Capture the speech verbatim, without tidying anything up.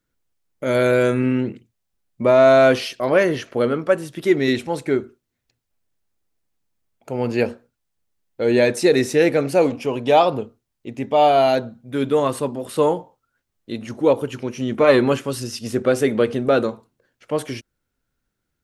Euh, Bah, je- en vrai, je pourrais même pas t'expliquer, mais je pense que, comment dire, euh, il y a, tu sais, il y a des séries comme ça où tu regardes et t'es pas dedans à cent pour cent et du coup, après, tu continues pas. Et moi, je pense que c'est ce qui s'est passé avec Breaking Bad, hein. Je pense que je